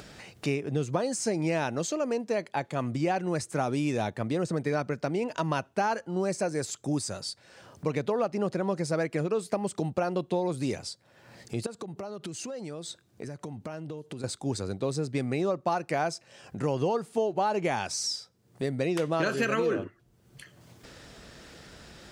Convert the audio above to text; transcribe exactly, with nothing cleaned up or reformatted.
que nos va a enseñar no solamente a, a cambiar nuestra vida, a cambiar nuestra mentalidad, pero también a matar nuestras excusas. Porque todos los latinos tenemos que saber que nosotros estamos comprando todos los días. Si estás comprando tus sueños, estás comprando tus excusas. Entonces, bienvenido al podcast, Rodolfo Vargas. Bienvenido, hermano. Gracias, bienvenido. Raúl.